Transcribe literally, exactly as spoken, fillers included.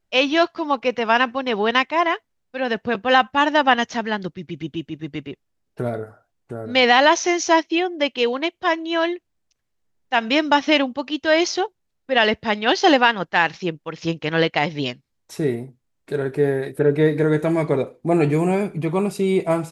ellos como que te van a poner buena cara, pero después por la espalda van a estar hablando pi, pi, pi, pi, pi, pi, pi, pi. Claro, Me claro. da la sensación de que un español también va a hacer un poquito eso, pero al español se le va a notar cien por ciento que no le caes bien. Sí, creo que, creo que, creo que estamos de acuerdo. Bueno, yo una vez, yo conocí Ámsterdam